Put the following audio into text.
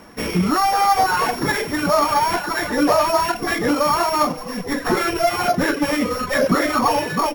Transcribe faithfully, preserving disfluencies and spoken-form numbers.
Lord, I thank you, Lord, I thank you, Lord, I thank you, Lord. It could not have been me. It's bringing home.